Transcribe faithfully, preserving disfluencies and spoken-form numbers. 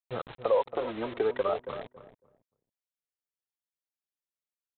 لو اكتر من يوم كده كده كمان.